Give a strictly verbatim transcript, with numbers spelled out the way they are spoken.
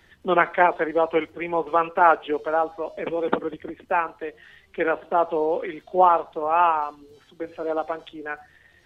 Non a caso è arrivato il primo svantaggio, peraltro errore proprio di Cristante, che era stato il quarto a subentrare alla panchina.